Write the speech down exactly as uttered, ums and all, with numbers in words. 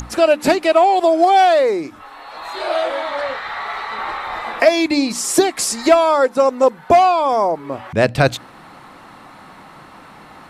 It's going to take it all the way. eighty-six yards on the bomb. That touch.